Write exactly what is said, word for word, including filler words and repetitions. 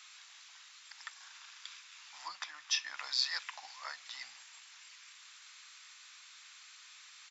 выключи розетку один